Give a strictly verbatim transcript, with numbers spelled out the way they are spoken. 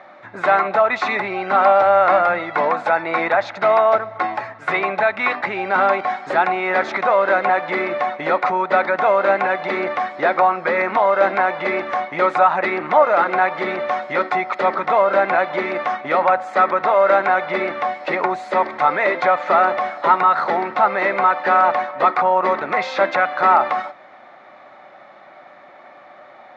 زنداری شیرینای با زنی رشک دار زندگی قینای زنی رشک داره نگی یا کودک داره نگی یگان بیمار نگی یا زهری مار نگی یا تیک تاک داره نگی یا واتساپ داره نگی که او ساختم جفا همه خونتم مکه و کارود میشه چکه